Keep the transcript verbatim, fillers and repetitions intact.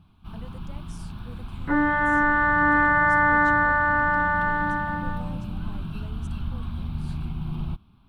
Under the decks were the cabins, the doors of which opened into the rooms and were lighted by glazed portholes.